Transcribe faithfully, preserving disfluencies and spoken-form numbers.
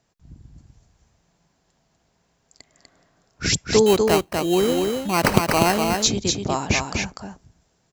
что такое морская черепашка?